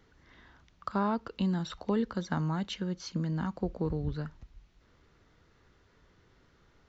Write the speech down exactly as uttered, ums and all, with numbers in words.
как и на сколько замачивать семена кукурузы